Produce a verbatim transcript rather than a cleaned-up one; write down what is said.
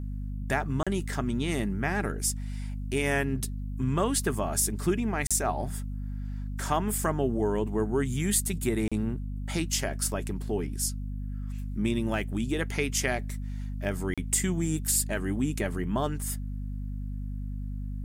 that money coming in matters. And most of us, including myself, come from a world where we're used to getting paychecks like employees. Meaning like we get a paycheck every two weeks, every week, every month.